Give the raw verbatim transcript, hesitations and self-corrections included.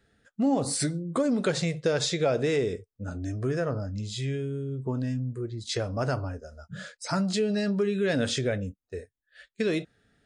もうすっごい昔に行った滋賀で、何年ぶりだろうな、にじゅうごねんぶり、違う、まだ前だな。さんじゅうねんぶりぐらいの滋賀に行って。けど、